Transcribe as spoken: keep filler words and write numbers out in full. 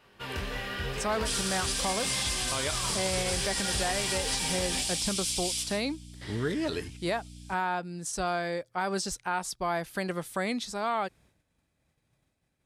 So I went to Mount College. Oh, yeah. And back in the day, they actually had a timber sports team. Really? Yeah. Um, so I was just asked by a friend of a friend. She's like, oh,